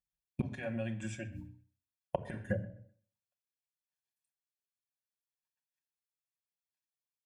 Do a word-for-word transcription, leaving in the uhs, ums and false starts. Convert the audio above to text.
Ok, Amérique du Sud. Ok, ok.